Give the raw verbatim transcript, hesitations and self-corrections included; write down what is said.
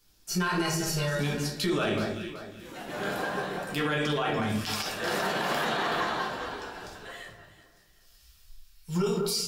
It's not necessary. It's too late. Get ready to like me. Roots.